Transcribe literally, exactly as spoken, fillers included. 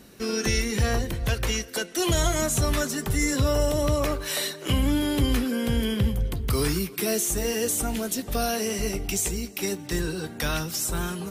दूरी है हकीकत ना समझती हो, कोई कैसे समझ पाए किसी के दिल का अफसाना।